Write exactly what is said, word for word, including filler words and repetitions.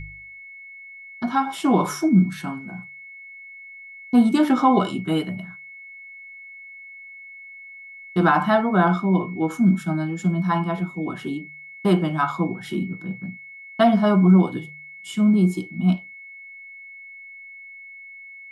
那他是我父母生的，那一定是和我一辈的呀，对吧？他如果要和我我父母生的，就说明他应该是和我是一辈分上和我是一个辈分，但是他又不是我的兄弟姐妹。